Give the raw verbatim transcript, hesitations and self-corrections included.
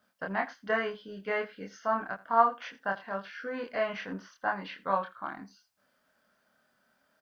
The next day he gave his son a pouch that held three ancient Spanish gold coins.